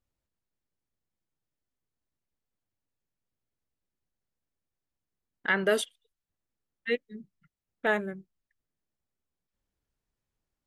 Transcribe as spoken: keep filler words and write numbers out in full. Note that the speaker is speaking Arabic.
عندها شخصية. فعلا.